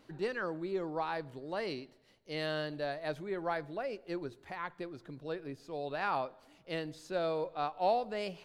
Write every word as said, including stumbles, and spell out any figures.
For dinner, we arrived late, and uh, as we arrived late, it was packed, it was completely sold out, and so uh, all they